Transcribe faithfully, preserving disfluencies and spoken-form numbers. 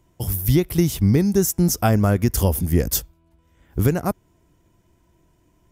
auch wirklich mindestens einmal getroffen wird. Wenn ab